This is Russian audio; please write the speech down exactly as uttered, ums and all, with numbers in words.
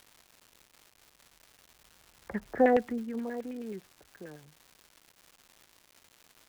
Какая ты юмористка!